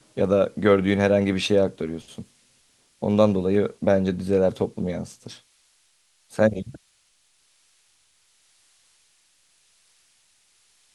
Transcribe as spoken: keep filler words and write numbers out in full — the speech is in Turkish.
ya da gördüğün herhangi bir şeye aktarıyorsun. Ondan dolayı bence diziler toplumu yansıtır. Sen